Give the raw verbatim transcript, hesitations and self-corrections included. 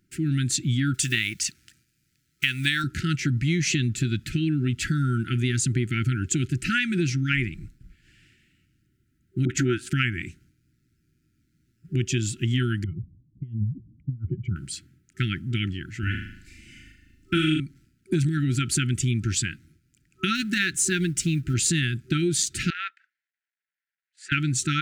performance year to date and their contribution to the total return of the S and P five hundred. So at the time of this writing, which was Friday, which is a year ago in market terms, kind of like dog years, right? Um, this market was up seventeen percent. Of that seventeen percent, those top seven stocks